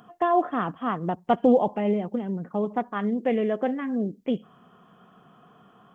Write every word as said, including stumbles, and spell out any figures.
ก้าวขาผ่านแบบประตูออกไปเลยอะคุณแอมเหมือนเขาสตันไปเลยแล้วก็นั่งติด